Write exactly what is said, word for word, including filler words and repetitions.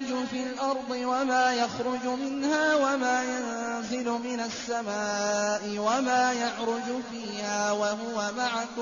في الأرض وما يخرج منها وما ينزل من السماء وما يعرج فيها وهو معكم